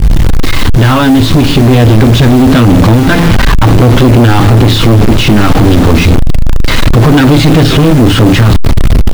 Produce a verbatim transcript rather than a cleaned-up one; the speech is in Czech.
Dále nesmí chybět dobře viditelný kontakt a proklik nákupy služby či nákup zboží. Pokud nabízíte službu součástí